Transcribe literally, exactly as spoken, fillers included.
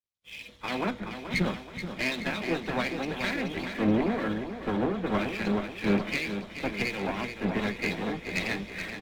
However, sure, and that was the right-wing strategy. The lure, the lure of the Russians to take Makedo off the dinner table and